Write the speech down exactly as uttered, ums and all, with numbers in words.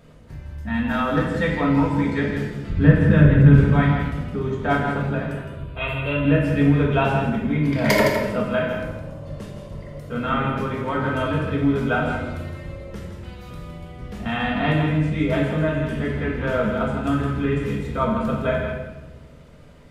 And now let's check one more feature. Let's uh, insert the coin to start the supply, and then let's remove the glasses between uh, the supply. So now it's pouring water. Now let's remove the glass. And as you can see, as soon as it detected the glass is not in place, it stopped the supply.